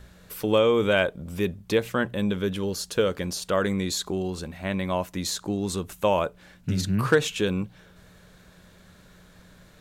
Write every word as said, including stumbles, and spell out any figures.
flow that the different individuals took in starting these schools and handing off these schools of thought, these mm-hmm. Christian